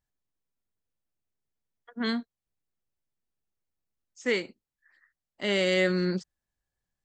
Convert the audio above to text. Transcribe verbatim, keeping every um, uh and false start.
Ujú. Sí. Em,